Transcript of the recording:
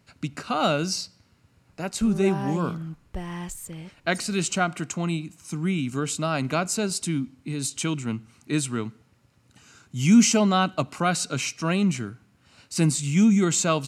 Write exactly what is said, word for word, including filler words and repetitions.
because that's who they were. Bassett. Exodus chapter twenty-three, verse nine, God says to his children, Israel, "You shall not oppress a stranger, since you yourselves